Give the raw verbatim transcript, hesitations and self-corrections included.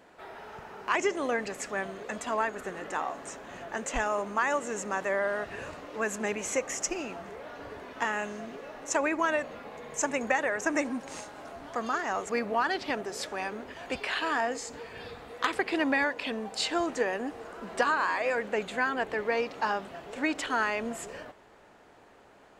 I didn't learn to swim until I was an adult, until Miles's mother was maybe sixteen. And so we wanted something better, something for Miles. We wanted him to swim because African American children die or they drown at the rate of three times